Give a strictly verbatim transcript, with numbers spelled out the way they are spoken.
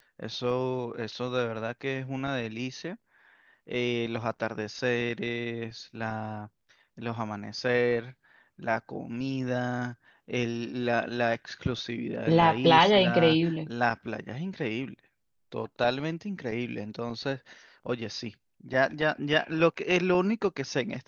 Eso, eso de verdad que es una delicia. Eh, los atardeceres, la, los amanecer, la comida, el- la, la exclusividad de la La playa, isla, increíble. la playa es increíble, totalmente increíble. Entonces, oye, sí, ya, ya, ya, lo que, es lo único que sé en este